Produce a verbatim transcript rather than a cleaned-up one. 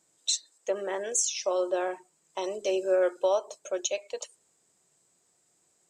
the men's shoulder, and they were both projected